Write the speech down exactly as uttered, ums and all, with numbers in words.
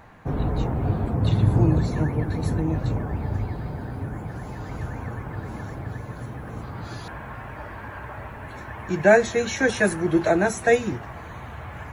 Телефон не сработал, сломать. И дальше еще сейчас будут, она стоит.